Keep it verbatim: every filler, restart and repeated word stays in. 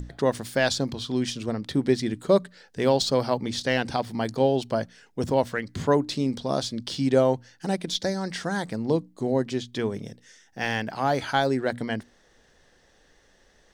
To offer fast, simple solutions when I'm too busy to cook. They also help me stay on top of my goals by with offering Protein Plus and Keto, and I can stay on track and look gorgeous doing it. And I highly recommend